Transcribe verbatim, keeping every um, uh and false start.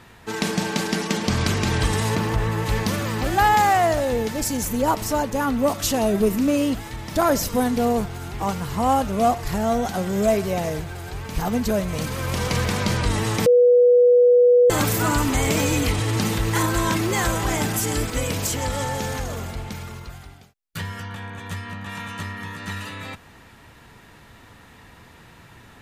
Hello, this is the Upside Down Rock Show with me, Doris Brendel, on Hard Rock Hell Radio. Come and join me.